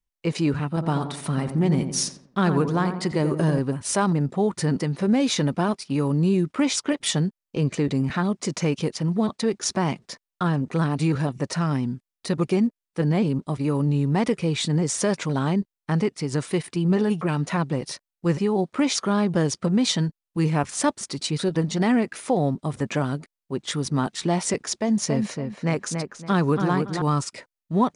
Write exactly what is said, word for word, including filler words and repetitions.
If you have about five minutes, I would like to go over some important information about your new prescription, including how to take it and what to expect. I am glad you have the time. To begin, the name of your new medication is sertraline, and it is a fifty milligram tablet. With your prescriber's permission, we have substituted a generic form of the drug, which was much less expensive. Next, Next I would I like would to ask, what